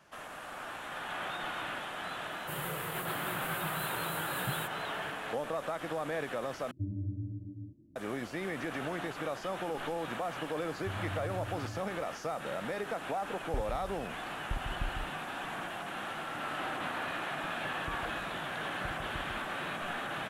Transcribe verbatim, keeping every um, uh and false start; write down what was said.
Contra-ataque do América, lançamento. Luizinho, em dia de muita inspiração, colocou debaixo do goleiro Zico, que caiu uma posição engraçada. América quatro, Colorado um.